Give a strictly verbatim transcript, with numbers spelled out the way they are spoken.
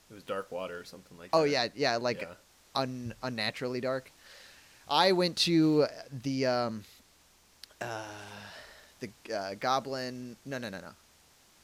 It was dark water or something like oh, that. Oh, yeah, yeah, like yeah. Un, unnaturally dark. I went to the um, uh, the uh, Goblin. No, no, no, no.